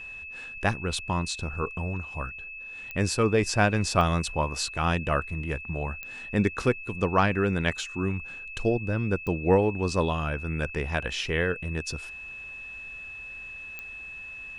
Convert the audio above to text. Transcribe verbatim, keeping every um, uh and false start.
that response to her own heart. And so they sat in silence while the sky darkened yet more, and the click of the rider in the next room told them that the world was alive and that they had a share in its effect.